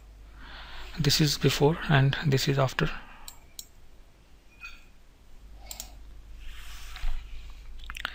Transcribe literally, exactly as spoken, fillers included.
This is before and this is after.